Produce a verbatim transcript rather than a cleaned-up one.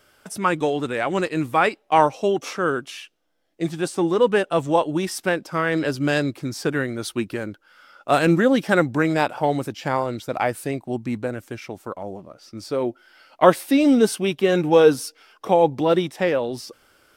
That's my goal today. I want to invite our whole church into just a little bit of what we spent time as men considering this weekend, uh, and really kind of bring that home with a challenge that I think will be beneficial for all of us. And so our theme this weekend was called Bloody Tales.